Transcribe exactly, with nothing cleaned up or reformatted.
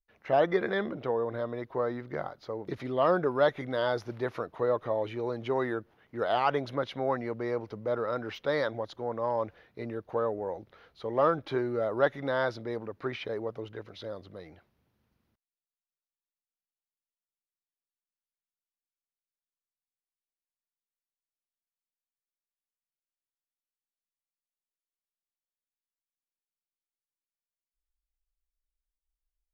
Try to get an inventory on how many quail you've got. So if you learn to recognize the different quail calls, you'll enjoy your, your outings much more, and you'll be able to better understand what's going on in your quail world. So learn to uh, recognize and be able to appreciate what those different sounds mean.